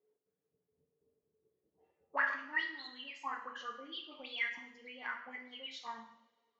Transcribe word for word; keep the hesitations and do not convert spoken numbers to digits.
اتمام نامه سرگشاده‌ای رو باید مدیره اموال نوشتم.